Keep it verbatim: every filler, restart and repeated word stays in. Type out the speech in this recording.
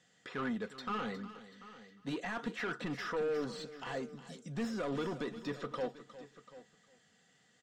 period of time. The aperture controls, I, this is a little bit difficult